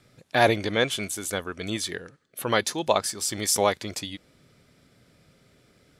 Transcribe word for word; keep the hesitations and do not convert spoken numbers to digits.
Adding dimensions has never been easier. For my toolbox, you'll see me selecting to use